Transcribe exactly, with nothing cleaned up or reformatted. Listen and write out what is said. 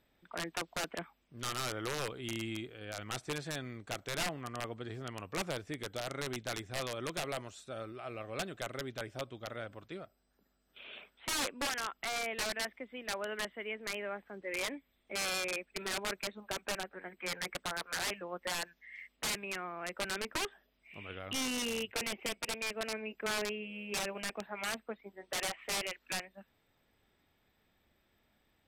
con el top cuatro. No, no, desde luego. Y eh, además tienes en cartera una nueva competición de monoplaza, es decir, que tú has revitalizado, es lo que hablamos a, a lo largo del año, que has revitalizado tu carrera deportiva. Sí, bueno, eh, la verdad es que sí, la W Series me ha ido bastante bien. Eh, primero porque es un campeonato en el que no hay que pagar nada y luego te dan premio económico. Hombre, claro. Y con ese premio económico y alguna cosa más, pues intentaré hacer el plan